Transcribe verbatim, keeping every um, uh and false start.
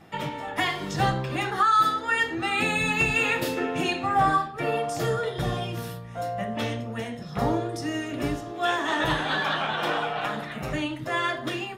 and took him home with me. He brought me to life and then went home to his wife. I think that we